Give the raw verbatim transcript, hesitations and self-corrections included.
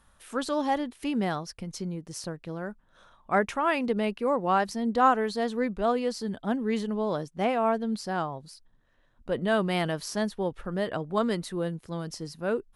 frizzle-headed females," continued the circular, "are trying to make your wives and daughters as rebellious and unreasonable as they are themselves. But no man of sense will permit a woman to influence his vote.